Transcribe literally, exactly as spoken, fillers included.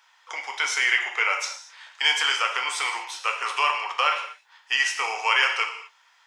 Cum puteți să-i recuperați? Bineînțeles, dacă nu sunt rupți, dacă sunt doar murdari, există o variantă